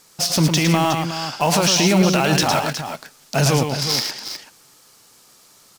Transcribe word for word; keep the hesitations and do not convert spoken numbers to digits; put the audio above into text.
zum Thema Auferstehung und Alltag. Also